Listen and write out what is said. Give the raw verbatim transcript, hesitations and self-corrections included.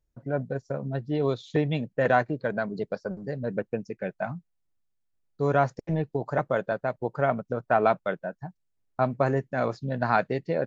मतलब समझिए वो स्विमिंग तैराकी करना मुझे पसंद है, मैं बचपन से करता हूँ। तो रास्ते में एक पोखरा पड़ता था, पोखरा मतलब तालाब पड़ता था। हम पहले त- उसमें नहाते थे और